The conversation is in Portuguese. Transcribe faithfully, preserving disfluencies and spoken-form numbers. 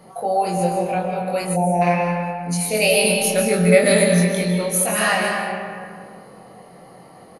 coisa, eu vou para alguma coisa diferente no Rio Grande, que ele não sai.